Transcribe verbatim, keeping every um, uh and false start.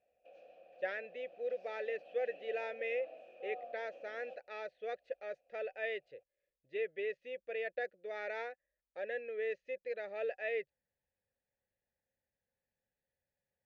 चान्दीपुर बालेश्वर जिलामे एकटा शान्त आ स्वच्छ स्थल अछि जे बेसी पर्यटक द्वारा अन्वेषित रहल अछि।